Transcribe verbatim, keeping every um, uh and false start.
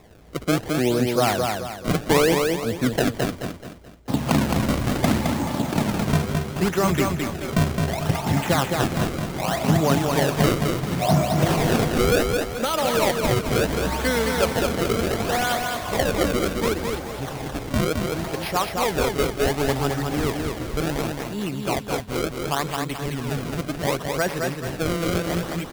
Cool and try. Deploy and keep them. New drum beat. New captain. New one step. Not only the shock over over one hundred years. Teams compound became the president.